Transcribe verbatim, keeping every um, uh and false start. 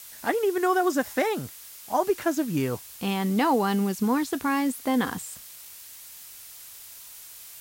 I didn't even know that was a thing. All because of you. And no one was more surprised than us.